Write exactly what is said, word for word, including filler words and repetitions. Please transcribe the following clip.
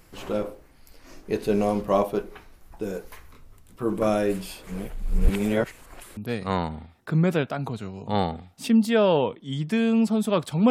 stuff. It's a nonprofit that provides. 네. 어. 금메달을 딴 거죠. 어. 심지어 이 등 선수가 정말